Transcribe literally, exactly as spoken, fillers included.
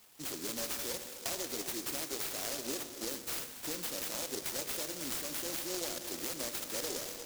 For your next trip, elevate your travel style with Quince. Quince has all the jet-setting essentials you'll want for your next getaway.